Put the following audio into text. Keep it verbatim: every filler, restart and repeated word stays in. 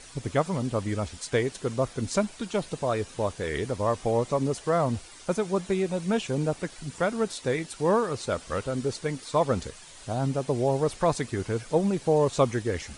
But the government of the United States could not consent to justify its blockade of our ports on this ground, as it would be an admission that the Confederate States were a separate and distinct sovereignty, and that the war was prosecuted only for subjugation.